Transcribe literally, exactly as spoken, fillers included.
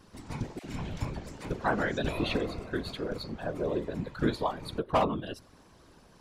The primary beneficiaries of cruise tourism have really been the cruise lines. The problem is